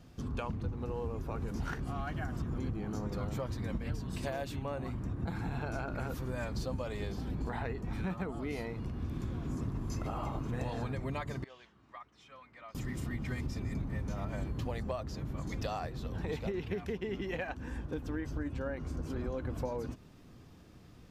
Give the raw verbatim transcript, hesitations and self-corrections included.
Dumped in the middle of a fucking oh, I got you. median over there. Trucks are gonna make some cash money. Good for them. Somebody is. Right. We ain't. Oh man. Well, we're not gonna be able to rock the show and get our three free drinks and, and, and, uh, and twenty bucks if uh, we die. So. Yeah, the three free drinks. That's what you're looking forward to.